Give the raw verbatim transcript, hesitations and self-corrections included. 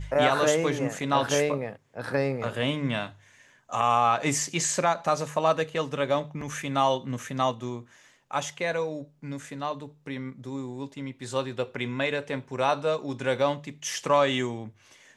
É e elas rainha, depois no final... A rainha, a rainha. A rainha. Ah, isso, isso será... Estás a falar daquele dragão que no final, no final do... Acho que era o, no final do, prim, do último episódio da primeira temporada, o dragão tipo destrói o...